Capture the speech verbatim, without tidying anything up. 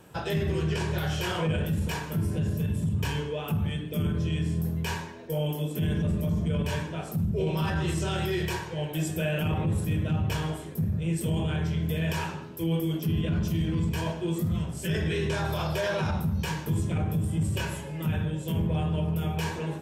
dentro de um caixão. Feira de Santa, seiscentos mil habitantes, com duzentas mortes violentas, o mar de sangue. Como esperar os cidadãos em zona de guerra, todo dia tiros mortos, sempre da favela, buscar do sucesso na ilusão com a nova na